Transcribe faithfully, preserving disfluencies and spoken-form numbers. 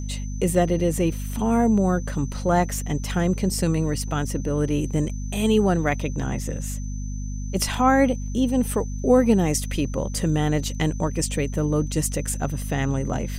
is that it is a far more complex and time-consuming responsibility than anyone recognizes. It's hard even for organized people to manage and orchestrate the logistics of a family life.